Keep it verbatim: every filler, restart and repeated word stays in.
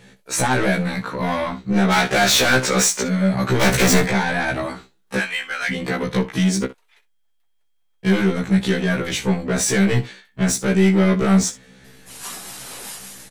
szervernek a leváltását, azt a következő kárára tenném be leginkább a top tízbe. Örülök neki, hogy erről is fogunk beszélni, ez pedig a Bronze